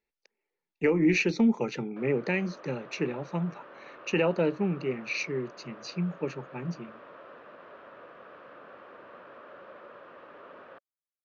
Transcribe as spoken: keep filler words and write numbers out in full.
由于是综合症，没有单一的治疗方法，治疗的重点是减轻或是缓解